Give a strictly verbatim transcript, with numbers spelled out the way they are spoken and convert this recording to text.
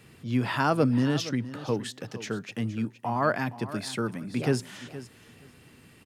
you have a ministry post at the church and you are actively serving, because